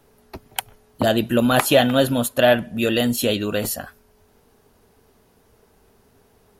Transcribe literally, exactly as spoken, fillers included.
La diplomacia no es mostrar violencia y dureza.